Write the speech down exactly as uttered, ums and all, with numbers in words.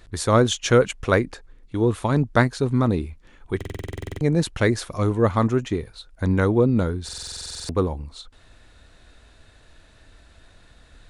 Besides church plate, you will find bags of money, which have been in this place for over a hundred years, and no one knows where it belongs.